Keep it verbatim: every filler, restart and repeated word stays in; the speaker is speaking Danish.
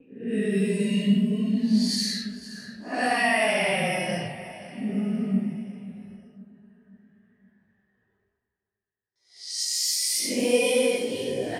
Selv